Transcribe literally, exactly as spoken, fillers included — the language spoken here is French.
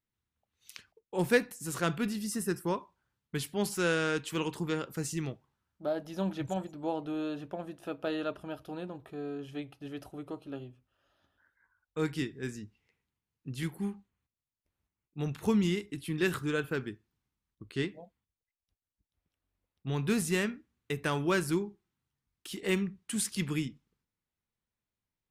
En fait, ça serait un peu difficile cette fois, mais je pense euh, tu vas le retrouver facilement. Bah, disons que j'ai pas envie de boire de, j'ai pas envie de faire pailler la première tournée, donc euh, je vais, je vais trouver quoi qu'il arrive. Ok, vas-y. Du coup, mon premier est une lettre de l'alphabet. Ok? Bon. Mon deuxième est un oiseau qui aime tout ce qui brille.